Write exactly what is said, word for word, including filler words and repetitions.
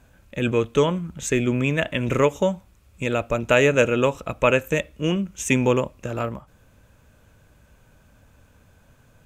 El botón se ilumina en rojo y en la pantalla del reloj aparece un símbolo de alarma.